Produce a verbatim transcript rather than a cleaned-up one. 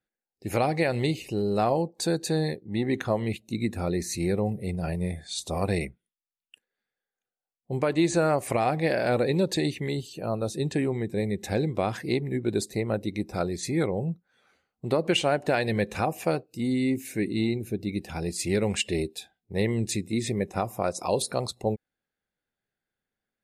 Die Frage an mich lautete, wie bekomme ich Digitalisierung in eine Story? Und bei dieser Frage erinnerte ich mich an das Interview mit René Tellenbach eben über das Thema Digitalisierung. Und dort beschreibt er eine Metapher, die für ihn für Digitalisierung steht. Nehmen Sie diese Metapher als Ausgangspunkt.